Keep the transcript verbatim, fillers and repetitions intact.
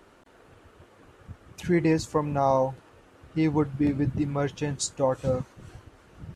Three days from now he would be with the merchant's daughter.